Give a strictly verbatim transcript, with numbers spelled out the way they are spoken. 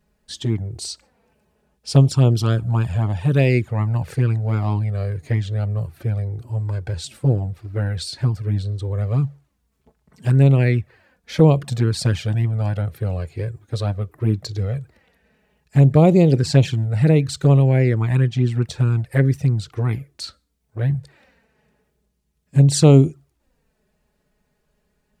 students. Sometimes I might have a headache or I'm not feeling well, you know, occasionally I'm not feeling on my best form for various health reasons or whatever. And then I show up to do a session even though I don't feel like it because I've agreed to do it. And by the end of the session, the headache's gone away and my energy's returned. Everything's great, right? And so